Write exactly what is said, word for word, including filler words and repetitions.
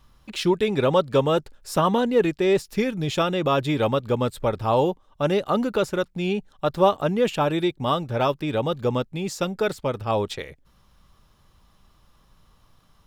Shooting રમતગમત સામાન્ય રીતે સ્થિર નિશાનેબાજી રમતગમત સ્પર્ધાઓ અને અંગકસરતની અથવા અન્ય શારીરિક માંગ ધરાવતી રમતગમતની સંકર સ્પર્ધાઓ છે.